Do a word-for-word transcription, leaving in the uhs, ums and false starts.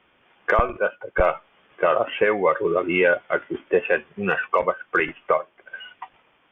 Cal destacar que a la seua rodalia existeixen unes coves prehistòriques.